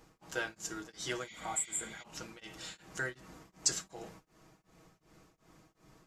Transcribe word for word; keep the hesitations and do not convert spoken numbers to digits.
them through the healing process and help them make very difficult